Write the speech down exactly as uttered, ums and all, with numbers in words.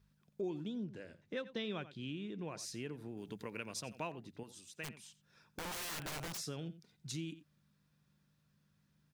Olinda. Eu tenho aqui no acervo do programa São Paulo de todos os tempos uma gravação de